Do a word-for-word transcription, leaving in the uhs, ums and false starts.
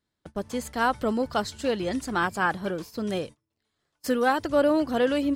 पच्चीस का प्रमुख अस्ट्रेलियन समाचारहरू सुन्ने। सुरुवात गरौं घरेलु